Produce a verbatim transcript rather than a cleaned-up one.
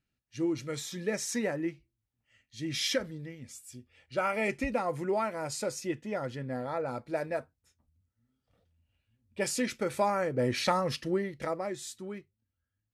Je, je me suis laissé aller. J'ai cheminé, c'ti. J'ai arrêté d'en vouloir en société en général, en planète. Qu'est-ce que je peux faire? Ben, change-toi, travaille sur toi.